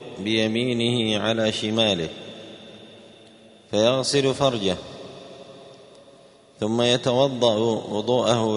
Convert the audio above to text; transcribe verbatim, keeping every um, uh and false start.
بيمينه على شماله فيغسل فرجه ثم يتوضأ وضوءه